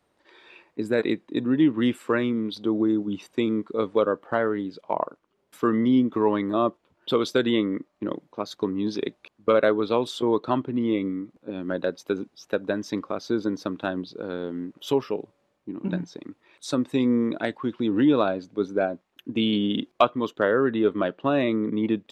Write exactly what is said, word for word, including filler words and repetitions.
is that it, it really reframes the way we think of what our priorities are. For me, growing up, so I was studying, you know, classical music, but I was also accompanying uh, my dad's step dancing classes and sometimes um, social, you know, mm-hmm. dancing. Something I quickly realized was that the utmost priority of my playing needed